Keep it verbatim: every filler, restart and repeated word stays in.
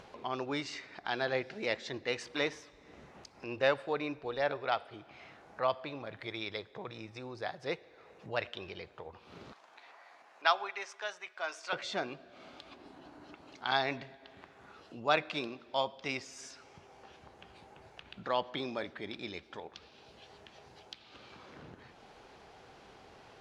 on which analyte reaction takes place, and therefore, in polarography dropping mercury electrode is used as a working electrode. Now, we discuss the construction and working of this dropping mercury electrode.